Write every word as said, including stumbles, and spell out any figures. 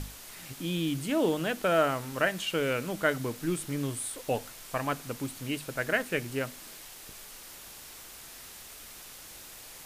И делал он это раньше, ну, как бы плюс-минус ок. Формата, допустим, есть фотография, где